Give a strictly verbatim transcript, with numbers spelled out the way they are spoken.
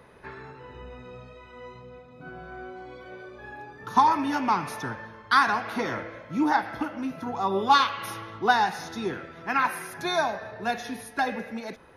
Call me a monster. I don't care. You have put me through a lot last year, and I still let you stay with me.